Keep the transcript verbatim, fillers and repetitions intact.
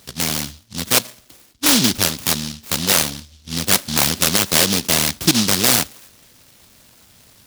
มานะครับไม่มีทองคำสำรองนะครับหมายความว่าสหรัฐอเมริกาขึ้นดอลลาร์